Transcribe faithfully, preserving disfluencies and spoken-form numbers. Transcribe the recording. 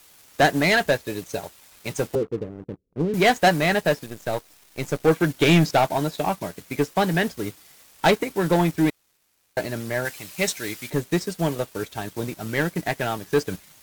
that manifested itself in support for Darlington. Yes, that manifested itself in support for GameStop on the stock market, because fundamentally, I think we're going through in American history, because this is one of the first times when the American economic system